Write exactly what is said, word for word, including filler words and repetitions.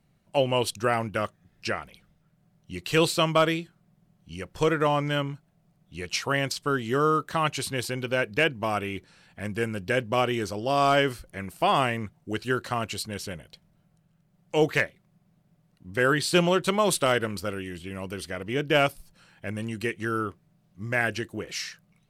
almost drowned duck Johnny. You kill somebody, you put it on them, you transfer your consciousness into that dead body, and then the dead body is alive and fine with your consciousness in it. Okay. Very similar to most items that are used. You know, there's got to be a death, and then you get your magic wish.